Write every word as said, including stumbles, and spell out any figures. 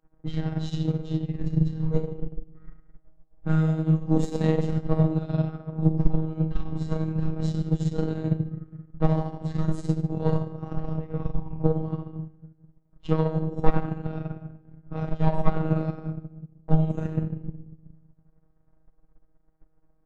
下西游记的真正内容。呃，故事内讲到了悟空唐僧他们师徒四人到长治国啊，到那个皇宫啊，就换了呃交换了功分。